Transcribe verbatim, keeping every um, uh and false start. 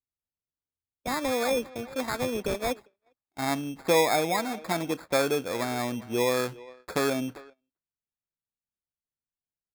Yeah, no worries. Thanks for having me, David. Um, so I want to kind of get started around your current